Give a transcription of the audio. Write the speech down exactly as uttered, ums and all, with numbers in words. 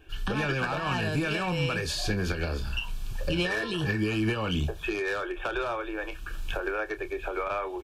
Día de varones, claro, día de hombres en esa casa. Y de Oli. Y de, y de Oli. Sí, de Oli. Saluda, Oli, vení. Saluda, que te quede saludar,